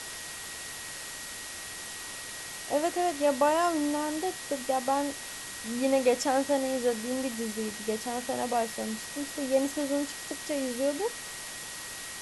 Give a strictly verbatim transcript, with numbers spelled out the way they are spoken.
Evet evet ya bayağı ünlendi etti. Ya ben yine geçen sene izlediğim bir diziydi. Geçen sene başlamıştım. İşte yeni sezon çıktıkça izliyordum.